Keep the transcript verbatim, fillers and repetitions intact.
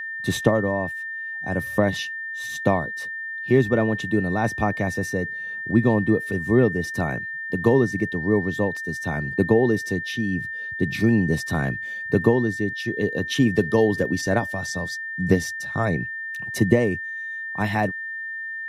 to start off at a fresh start. Here's what I want you to do. In the last podcast, I said, we're going to do it for real this time. The goal is to get the real results this time. The goal is to achieve the dream this time. The goal is to achieve the goals that we set out for ourselves this time. Today, I had